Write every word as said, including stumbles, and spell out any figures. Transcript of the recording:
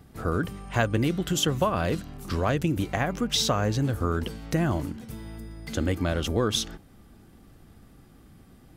herd have been able to survive, driving the average size in the herd down. To make matters worse,